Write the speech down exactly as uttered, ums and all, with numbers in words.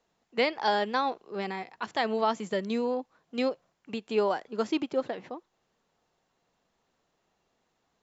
Then uh now when I after I move house is the new new B_T_O what you got see B_T_O flat before